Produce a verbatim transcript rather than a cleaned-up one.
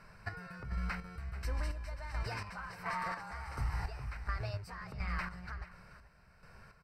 Do we hit the ground? Yeah. Yeah. I'm in charge now.